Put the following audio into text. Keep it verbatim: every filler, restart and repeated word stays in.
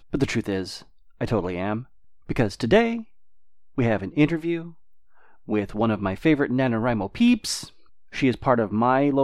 But the truth is, I totally am. Because today, we have an interview with one of my favorite NaNoWriMo peeps. She is part of my local